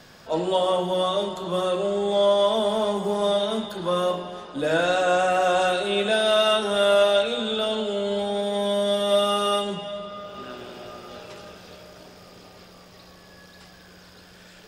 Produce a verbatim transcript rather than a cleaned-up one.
الله أكبر الله أكبر لا إله إلا الله